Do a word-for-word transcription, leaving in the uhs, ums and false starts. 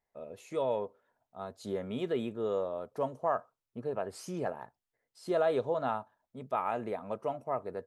呃需要啊、解谜的一个砖块儿，你可以把它吸下来。吸下来以后呢，你把两个砖块儿给它